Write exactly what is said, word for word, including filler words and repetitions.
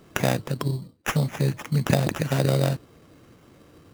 کرده بود، چون فکر می‌کرد که قرار است